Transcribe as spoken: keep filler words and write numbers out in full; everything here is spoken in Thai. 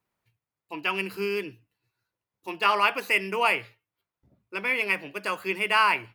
ผมจะเอาเงินคืน ผมจะเอา ร้อยเปอร์เซ็นต์ ด้วย แล้วไม่ว่ายังไงผมก็จะเอาคืนให้ได้